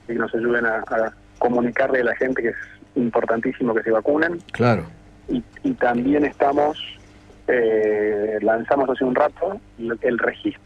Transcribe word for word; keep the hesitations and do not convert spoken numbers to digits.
que nos ayuden a, a comunicarle a la gente que es importantísimo que se vacunen. Claro. Y, y también estamos, eh, lanzamos hace un rato el, el registro